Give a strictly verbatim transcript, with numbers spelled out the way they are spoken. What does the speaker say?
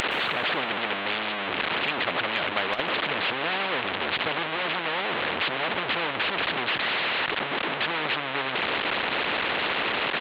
That's going to be the main income coming out of my life. Yes, now it is, but it wasn't always. And up until the fifties,